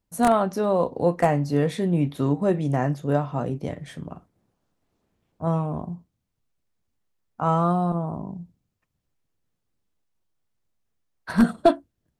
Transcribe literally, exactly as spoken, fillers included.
像就我感觉是女足会比男足要好一点，是吗？嗯，哦，